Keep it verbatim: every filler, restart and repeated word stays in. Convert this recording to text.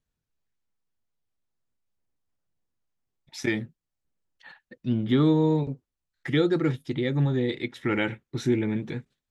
Sí. Yo creo que preferiría como de explorar, posiblemente.